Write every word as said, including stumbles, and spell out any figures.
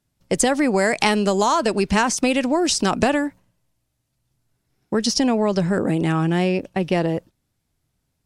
It's everywhere, and the law that we passed made it worse, not better. We're just in a world of hurt right now, and I, I get it.